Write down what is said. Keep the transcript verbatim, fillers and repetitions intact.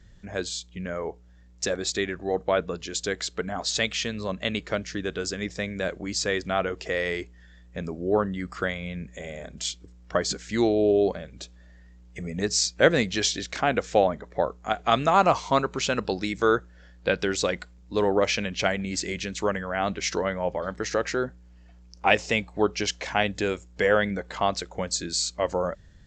has, you know, devastated worldwide logistics, but now sanctions on any country that does anything that we say is not okay, and the war in Ukraine and price of fuel, and I mean, it's everything just is kind of falling apart. I, I'm not a hundred percent a believer that there's like little Russian and Chinese agents running around destroying all of our infrastructure. I think we're just kind of bearing the consequences of our